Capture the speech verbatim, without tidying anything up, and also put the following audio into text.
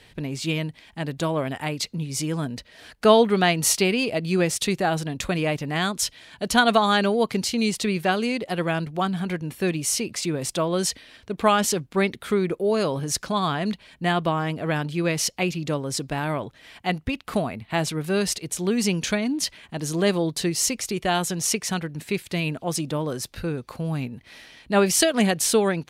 Japanese yen and one dollar and eight New Zealand. Gold remains steady at U S two thousand twenty-eight an ounce. A tonne of iron ore continues to be valued at around one hundred thirty-six U S dollars. The price of Brent crude oil has climbed, now buying around U S eighty dollars a barrel. And Bitcoin has reversed its losing trends and has levelled to sixty thousand six hundred fifteen Aussie dollars per coin. Now, we've certainly had soaring